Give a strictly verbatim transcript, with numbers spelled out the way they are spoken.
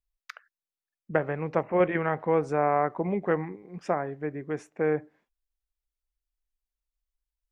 Beh, è venuta fuori una cosa, comunque, mm, sai, vedi queste